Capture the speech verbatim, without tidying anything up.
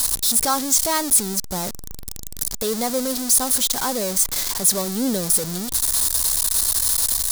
He's got his fancies, but they've never made him selfish to others, as well you know, Sydney.